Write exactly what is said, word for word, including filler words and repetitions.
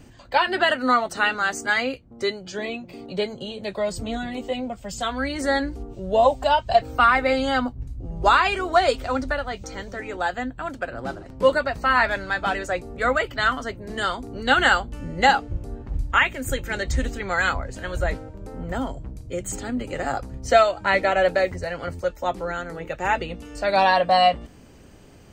Got into bed at a normal time last night. Didn't drink, didn't eat a gross meal or anything, but for some reason, woke up at five A M wide awake. I went to bed at like ten thirty, eleven. I went to bed at eleven. I woke up at five and my body was like, you're awake now? I was like, no, no, no, no. I can sleep for another two to three more hours. And it was like, no, it's time to get up. So I got out of bed because I didn't want to flip flop around and wake up Abby. So I got out of bed.